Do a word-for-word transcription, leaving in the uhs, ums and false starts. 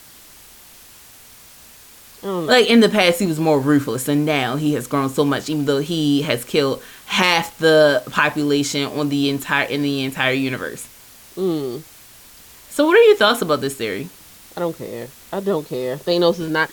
Like, in the past, he was more ruthless, and now he has grown so much, even though he has killed half the population on the entire in the entire universe. Mm. So, what are your thoughts about this theory? I don't care. I don't care. Thanos is not...